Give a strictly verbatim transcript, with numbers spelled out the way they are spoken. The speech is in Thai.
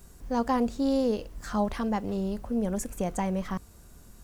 แล้วการที่เขาทำแบบนี้คุณเหมียวรู้สึกเสียใจไหมคะ